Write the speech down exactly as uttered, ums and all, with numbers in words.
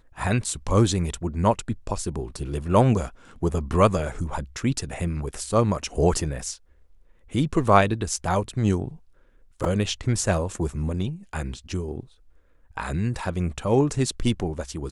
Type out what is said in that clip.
and supposing it would not be possible to live longer with a brother who had treated him with so much haughtiness, he provided a stout mule, furnished himself with money and jewels, and having told his people that he was